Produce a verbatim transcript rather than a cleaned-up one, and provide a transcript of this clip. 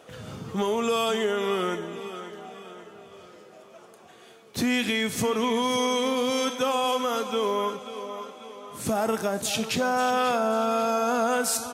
مولاي من تیغی فرود آمد و فرقت شکست